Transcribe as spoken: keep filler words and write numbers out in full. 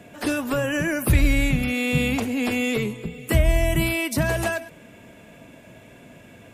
barfi